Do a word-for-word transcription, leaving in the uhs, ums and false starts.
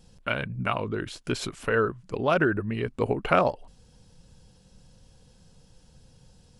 And now there's this affair of the letter to me at the hotel.